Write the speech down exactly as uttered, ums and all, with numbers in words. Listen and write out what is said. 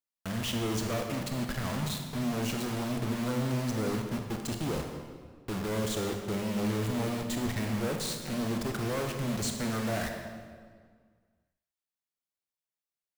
She weighs about eighteen pounds and measures around the millions there from to heel. The doors are open, there's only two hand rests, and it will take a large hand to spin her back.